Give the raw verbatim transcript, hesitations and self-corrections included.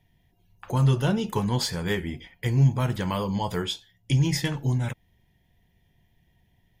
Cuando Danny conoce a Debbie en un bar llamado Mother's, inician una